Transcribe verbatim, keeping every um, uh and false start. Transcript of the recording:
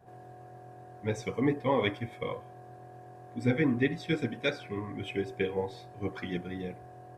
Mais se remettant avec effort: — Vous avez une délicieuse habitation, monsieur Espérance, reprit Gabriel.